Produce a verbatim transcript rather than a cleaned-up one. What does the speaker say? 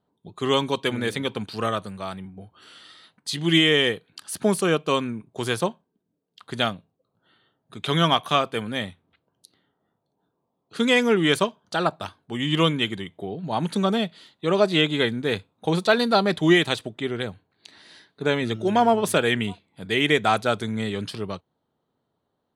뭐 그런 것 때문에 음. 생겼던 불화라든가 아니면 뭐 지브리의 스폰서였던 곳에서 그냥 그 경영 악화 때문에 흥행을 위해서 잘랐다. 뭐 이런 얘기도 있고 뭐 아무튼간에 여러 가지 얘기가 있는데 거기서 잘린 다음에 도예에 다시 복귀를 해요. 그다음에 이제 꼬마 마법사 레미, 내일의 나자 등의 연출을 받.